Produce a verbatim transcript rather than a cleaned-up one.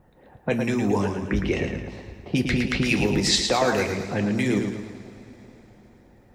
A new one begins. T P P will be starting a new